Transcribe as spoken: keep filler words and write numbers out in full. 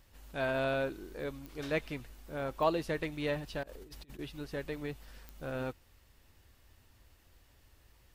आ, लेकिन college setting भी है, अच्छा इंस्टीट्यूशनल सेटिंग में